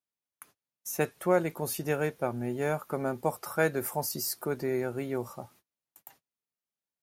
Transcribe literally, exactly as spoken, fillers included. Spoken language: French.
Cette toile est considérée par Meyer comme un portrait de Francisco de Rioja.